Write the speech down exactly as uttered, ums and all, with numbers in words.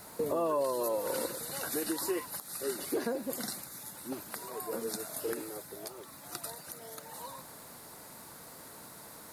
Oh, maybe six.